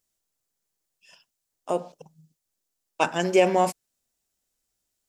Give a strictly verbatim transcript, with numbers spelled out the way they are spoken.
Ok. Ma andiamo a